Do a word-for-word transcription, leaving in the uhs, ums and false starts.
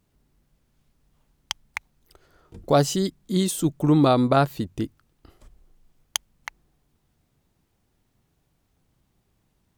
Kwasi i sukulu mbamba fiti.